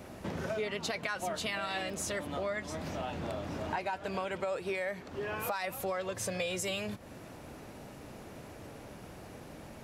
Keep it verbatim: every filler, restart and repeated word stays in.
Here to check out some Channel Islands surfboards. I got the motorboat here. five four looks amazing.